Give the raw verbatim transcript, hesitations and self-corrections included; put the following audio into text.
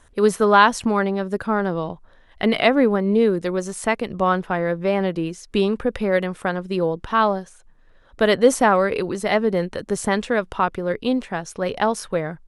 It was the last morning of the carnival, and everyone knew there was a second bonfire of vanities being prepared in front of the old palace. But at this hour it was evident that the center of popular interest lay elsewhere.